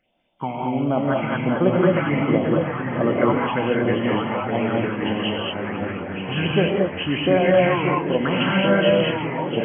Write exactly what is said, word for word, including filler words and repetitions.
Una práctica completamente diferente a lo que vamos a ver en el video. Si usted, si usted